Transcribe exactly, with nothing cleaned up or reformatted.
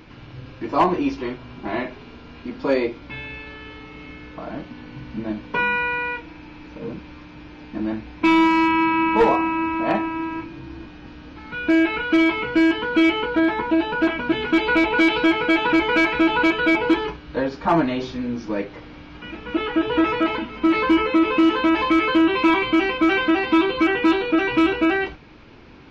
If you follow the E string, alright, you play five, and then seven, and then pull up, alright? There's combinations like